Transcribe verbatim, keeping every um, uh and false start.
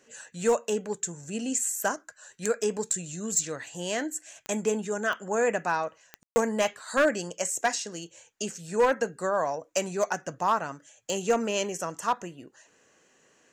You're able to really suck. You're able to use your hands, and then you're not worried about your neck hurting, especially if you're the girl and you're at the bottom and your man is on top of you.